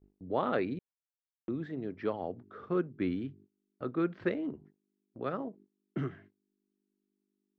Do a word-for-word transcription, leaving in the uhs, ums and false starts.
why losing your job could be a good thing. Well,